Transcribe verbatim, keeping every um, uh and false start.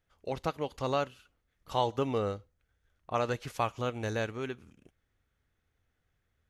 Ortak noktalar kaldı mı? Aradaki farklar neler? Böyle